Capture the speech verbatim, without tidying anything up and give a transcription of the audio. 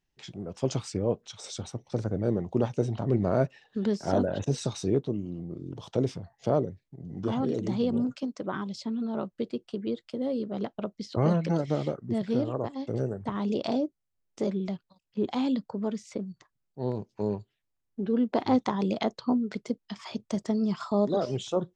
ش الأطفال شخصيات، شخص شخصيات مختلفة تمامًا، وكل واحد لازم نتعامل معاه على بالضبط. أساس شخصيته المختلفة فعلًا، دي آه، حقيقة ده جدًا هي يعني. ممكن تبقى علشان أنا ربيت الكبير كده، يبقى لأ ربّي الصغير آه، كده، لأ، لأ، لأ، دي ده فكرة غير غلط بقى تمامًا. تعليقات ال الأهل كبار السن. إمم، إمم. دول بقى إمم. تعليقاتهم بتبقى في حتّة تانية لأ، خالص. مش شرط.